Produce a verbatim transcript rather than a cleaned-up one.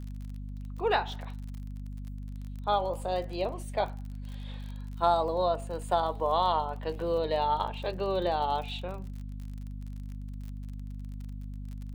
Гуляшка. Голосая девушка. Голосая собака. Гуляша, гуляша.